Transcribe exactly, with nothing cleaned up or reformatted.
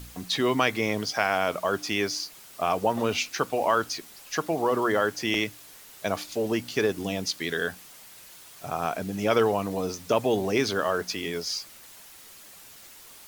two of my games had R Ts. Uh, one was triple R T, triple rotary R T, and a fully kitted land speeder. Uh, and then the other one was double laser R Ts.